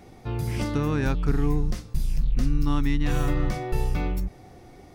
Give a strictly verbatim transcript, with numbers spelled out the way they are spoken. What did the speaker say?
что я крут, но меня